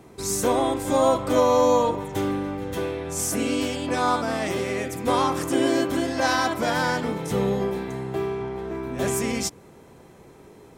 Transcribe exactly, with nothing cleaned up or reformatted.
Song van God, zijn Name heeft Macht über Leben und Tod. Es ist